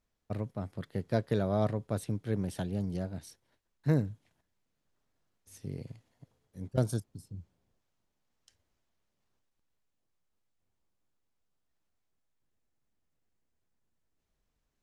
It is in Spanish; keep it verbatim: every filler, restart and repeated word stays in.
ropa, porque cada que lavaba ropa siempre me salían llagas. Sí, entonces, pues sí.